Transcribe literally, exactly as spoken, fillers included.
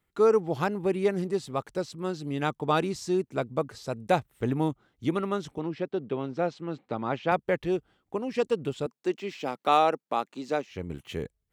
کٔر وُہن ؤرِین ہٕنٛدِس وقتس منٛز میٖنا کُماری سۭتۍ لگ بگ سداہ فِلمہٕ، یِمن منٛز کنۄہ شیتھ دُونزاہَس منٛز تماشا پٮ۪ٹھٕ کنۄہ شیتھ دُستتھَ چہِ شاہکار پاکیزہ شٲمِل چھےٚ۔